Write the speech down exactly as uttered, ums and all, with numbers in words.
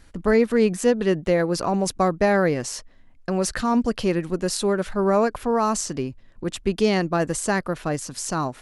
The bravery exhibited there was almost barbarous, and was complicated with a sort of heroic ferocity which began by the sacrifice of self.